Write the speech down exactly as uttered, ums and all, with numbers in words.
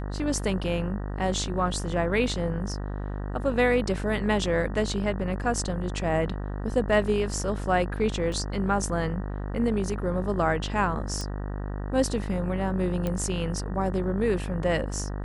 She was thinking, as she watched the gyrations, of a very different measure that she had been accustomed to tread with a bevy of sylph-like creatures in muslin in the music room of a large house, most of whom were now moving in scenes widely removed from this,